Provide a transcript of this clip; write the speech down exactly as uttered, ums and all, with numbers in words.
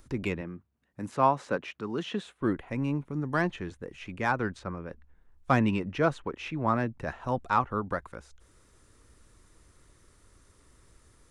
to get him, and saw such delicious fruit hanging from the branches that she gathered some of it, finding it just what she wanted to help out her breakfast.